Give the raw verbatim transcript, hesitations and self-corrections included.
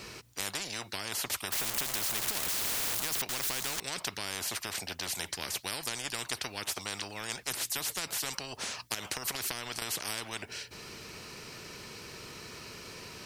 Andy, you buy a subscription to Disney Plus. Yes, but what if I don't want to buy a subscription to Disney Plus? Well, then you don't get to watch The Mandalorian. It's just that simple. I'm perfectly fine with this. I would